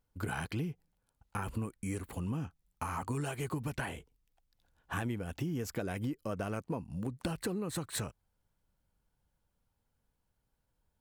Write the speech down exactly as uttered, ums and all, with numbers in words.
ग्राहकले आफ्नो इयरफोनमा आगो लागेको बताए। हामीमाथि यसका लागि अदालतमा मुद्दा चल्न सक्छ।